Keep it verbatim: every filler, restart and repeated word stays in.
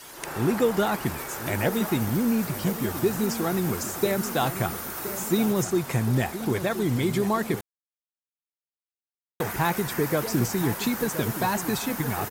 legal documents, and everything you need to keep your business running with Stamps dot com. Seamlessly connect with every major market. Package pickups and see your cheapest and fastest shipping options.